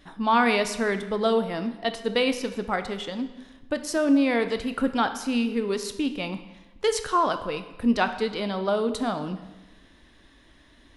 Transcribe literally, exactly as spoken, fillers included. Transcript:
Marius heard below him, at the base of the partition, but so near that he could not see who was speaking, this colloquy conducted in a low tone.